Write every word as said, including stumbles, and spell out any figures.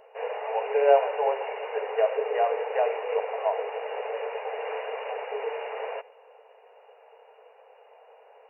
我们就要说是比较比较比较严重哈。